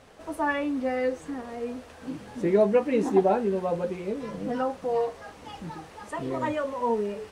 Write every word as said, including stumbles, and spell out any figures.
Ako sa Rangers, hi. Sige, Obra Prince, di ba? Hindi mo babatiin? Hello po. Saan po kayo umuwi?